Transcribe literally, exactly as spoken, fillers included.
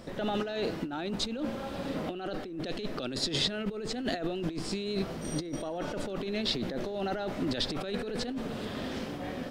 একটা মামলায় নাইন ছিল, ওনারা তিনটাকেই কনস্টিটিউশনাল বলেছেন এবং ডিসির যে পাওয়ারটা ফোরটিনে সেইটাকেও ওনারা জাস্টিফাই করেছেন।